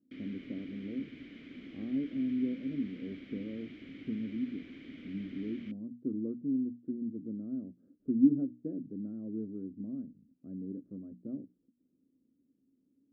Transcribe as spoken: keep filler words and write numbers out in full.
From the sovereign Lord, I am your enemy, O Pharaoh, king of Egypt, you great monster lurking in the streams of the Nile. For you have said, the Nile River is mine. I made it for myself.